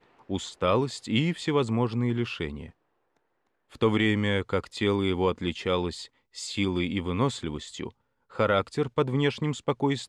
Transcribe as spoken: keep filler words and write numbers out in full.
усталость и всевозможные лишения. В то время как тело его отличалось силой и выносливостью, характер под внешним спокойствием